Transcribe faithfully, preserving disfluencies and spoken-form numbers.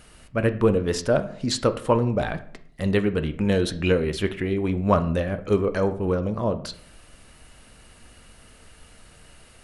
But at Buena Vista, he stopped falling back, and everybody knows a glorious victory. We won there over overwhelming odds.